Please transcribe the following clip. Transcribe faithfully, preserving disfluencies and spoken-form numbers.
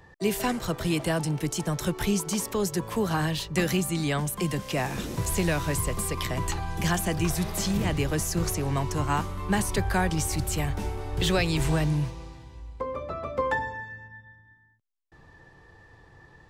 Les femmes propriétaires d'une petite entreprise disposent de courage, de résilience et de cœur. C'est leur recette secrète. Grâce à des outils, à des ressources et au mentorat, Mastercard les soutient. Joignez-vous à nous.